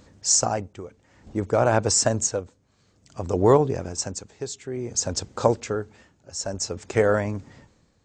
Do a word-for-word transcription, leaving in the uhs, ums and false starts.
side to it. You've got to have a sense of, of the world, you have a sense of history, a sense of culture, a sense of caring,